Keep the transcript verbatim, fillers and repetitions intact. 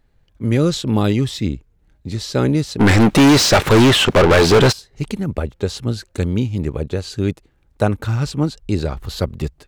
مےٚ ٲس مایوسی ز سٲنس محنتی صفٲیی سپروائزرس ہیٚکہ نہٕ بجٹس منٛز کمی ہٕنٛد وجہ سۭتۍ تنخواہس منٛز اضافہٕ سپدتھ۔